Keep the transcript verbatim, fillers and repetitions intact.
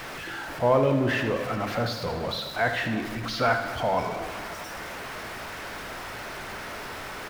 Paulo Lucio Anafesto was actually exact Paulo.